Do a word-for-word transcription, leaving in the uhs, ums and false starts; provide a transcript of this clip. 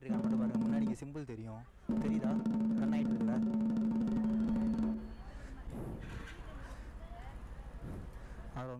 இருக்கான்னு மட்டும் பாருங்கள். முன்னாடி இங்கே சிம்பிள் தெரியும், தெரியுதா? ரன் ஆகிட்டு இருக்குல்ல. அது